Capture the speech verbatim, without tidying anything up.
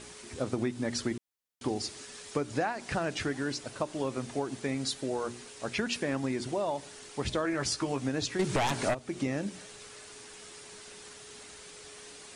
of the week next week schools. But that kind of triggers a couple of important things for our church family as well. We're starting our School of Ministry back up again.